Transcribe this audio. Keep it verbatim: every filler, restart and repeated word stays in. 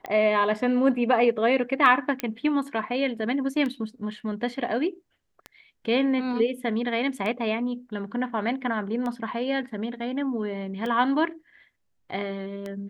آه علشان مودي بقى يتغير وكده. عارفة كان في مسرحية لزمان، بصي هي مش مش مش منتشرة قوي، كانت امم. لسمير غانم ساعتها، يعني لما كنا في عمان كانوا عاملين مسرحية لسمير غانم ونهال عنبر.